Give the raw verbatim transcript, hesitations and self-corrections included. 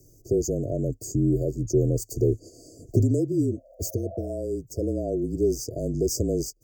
pleasure and honor to have you join us today. Could you maybe start by telling our readers and listeners